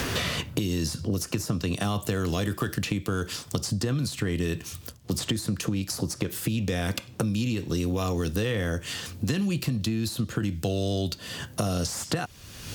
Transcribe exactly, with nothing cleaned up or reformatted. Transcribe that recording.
is let's get something out there, lighter, quicker, cheaper. Let's demonstrate it. Let's do some tweaks. Let's get feedback immediately while we're there. Then we can do some pretty bold uh, steps.